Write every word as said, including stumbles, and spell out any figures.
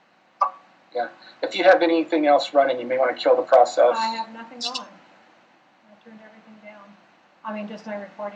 Yeah. If you have anything else running, you may want to kill the process. I have nothing going. I turned everything down. I mean, just my recording.